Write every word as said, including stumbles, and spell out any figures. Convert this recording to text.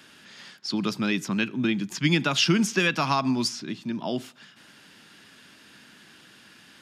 So, dass man jetzt noch nicht unbedingt zwingend das schönste Wetter haben muss. Ich nehme auf.